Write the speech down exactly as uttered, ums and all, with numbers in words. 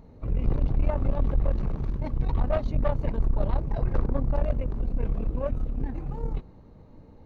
Deci nu știam, eram să facem. Aveam și vase de spălat, mâncare de gust pentru toți.